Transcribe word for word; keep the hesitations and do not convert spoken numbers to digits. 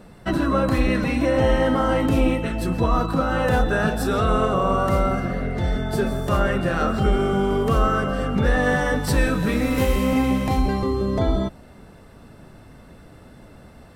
Do I really am? I need to walk right out that door to find out who I'm meant to be.